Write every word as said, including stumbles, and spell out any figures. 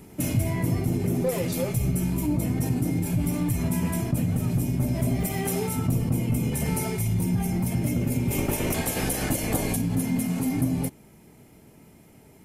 Deze.